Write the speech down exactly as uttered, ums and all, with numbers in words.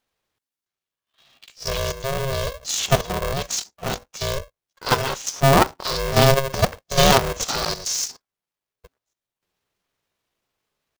Les données seront exploitées à la fois en Inde et en France.